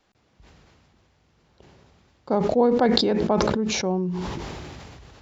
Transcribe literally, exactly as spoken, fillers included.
какой пакет подключен